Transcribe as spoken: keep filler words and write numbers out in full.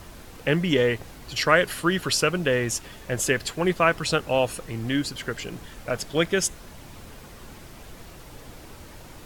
N B A to try it free for seven days and save twenty-five percent off a new subscription. That's Blinkist.